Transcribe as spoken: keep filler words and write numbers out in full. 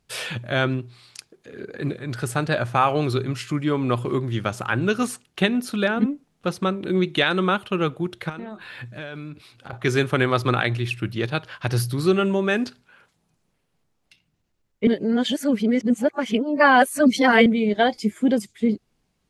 Ähm, in, interessante Erfahrung, so im Studium noch irgendwie was anderes kennenzulernen, was man irgendwie gerne macht oder gut kann, Ja. ähm, abgesehen von dem, was man eigentlich studiert hat. Hattest du so einen Moment? In- Non, je sais, au film, mais c'est pas film, là, c'est un film, relativ früh, dass ich